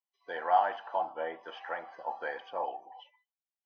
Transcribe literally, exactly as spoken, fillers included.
Their eyes conveyed the strength of their souls.